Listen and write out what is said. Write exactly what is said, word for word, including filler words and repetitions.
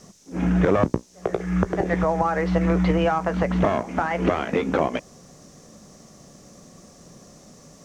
Hello? Senator Goldwater's en route to the office, extension oh, five. Fine, he can call me.